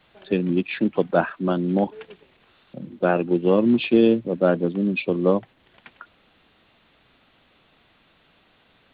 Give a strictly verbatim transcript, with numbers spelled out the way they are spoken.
ترم یکشون تا بهمن ماه برگزار میشه و بعد از اون انشالله